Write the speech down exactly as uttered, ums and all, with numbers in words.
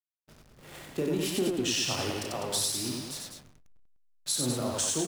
der nicht nur gescheit aussieht, sondern auch so